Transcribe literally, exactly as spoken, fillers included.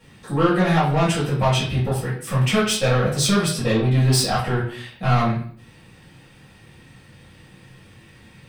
We're going to have lunch with a bunch of people for, from church that are at the service today. We do this after um,